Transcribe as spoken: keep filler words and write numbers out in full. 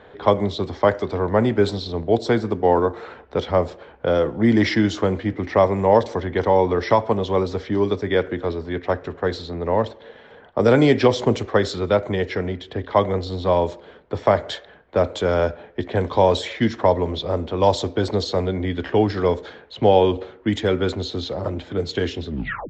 cognizant of the fact that there are many businesses on both sides of the border that have uh, real issues when people travel north for to get all their shopping as well as the fuel that they get because of the attractive prices in the north. And that any adjustment to prices of that nature need to take cognizance of the fact that uh, it can cause huge problems and a loss of business and indeed the closure of small retail businesses and filling stations.